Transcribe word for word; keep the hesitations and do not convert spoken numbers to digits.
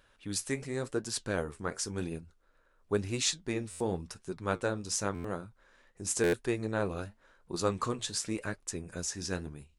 He was thinking of the despair of Maximilian, when he should be informed that Madame de Saint Méran, instead of being an ally, was unconsciously acting as his enemy.